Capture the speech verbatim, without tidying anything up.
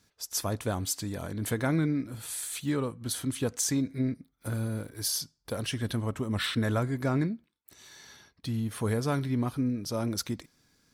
das zweitwärmste Jahr. In den vergangenen vier oder bis fünf Jahrzehnten äh, ist der Anstieg der Temperatur immer schneller gegangen. Die Vorhersagen, die die machen, sagen, es geht